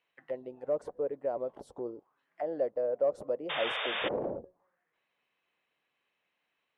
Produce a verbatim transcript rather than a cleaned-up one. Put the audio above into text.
attending Roxbury Grammar School and later Roxbury High School.